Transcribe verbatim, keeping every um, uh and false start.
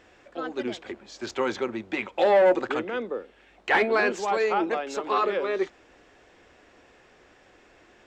All the newspapers. This story's going to be big all over the country. Remember, gangland slaying, rips apart Atlantic.